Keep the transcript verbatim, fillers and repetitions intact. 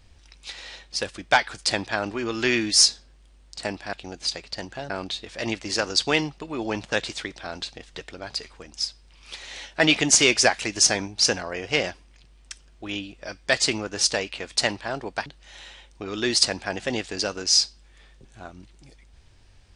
So if we back with ten pounds, we will lose ten pounds with the stake of ten pounds if any of these others win, but we will win thirty-three pounds if Diplomatic wins. And you can see exactly the same scenario here. We are betting with a stake of ten pounds, we'll back. We will lose ten pounds if any of those others um,